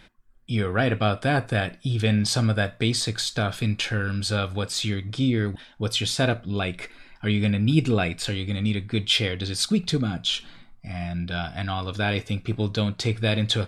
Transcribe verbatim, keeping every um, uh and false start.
You're right about that, that even some of that basic stuff in terms of what's your gear, what's your setup like, are you going to need lights, are you going to need a good chair, does it squeak too much, and uh, and all of that, I think people don't take that into